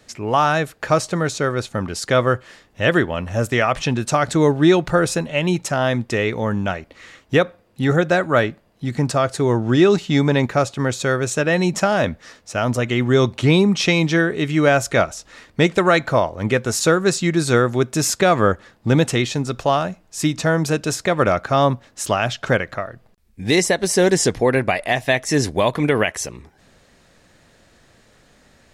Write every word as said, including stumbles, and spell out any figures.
live customer service from Discover. Everyone has the option to talk to a real person anytime, day or night. Yep, you heard that right. You can talk to a real human in customer service at any time. Sounds like a real game changer if you ask us. Make the right call and get the service you deserve with Discover. Limitations apply. See terms at discover.com slash credit card. This episode is supported by F X's Welcome to Wrexham.